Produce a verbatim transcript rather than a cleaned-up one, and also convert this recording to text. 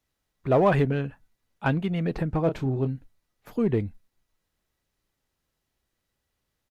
Blauer Himmel, angenehme Temperaturen, Frühling.